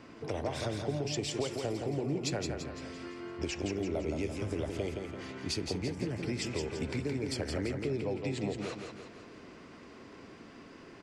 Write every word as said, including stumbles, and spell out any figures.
trabajan, cómo se esfuerzan, cómo luchan, descubren la belleza de la fe y se convierten a Cristo y piden el sacramento del bautismo.